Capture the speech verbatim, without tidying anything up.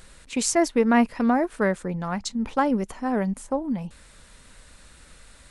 She says we may come over every night and play with her and Thorny.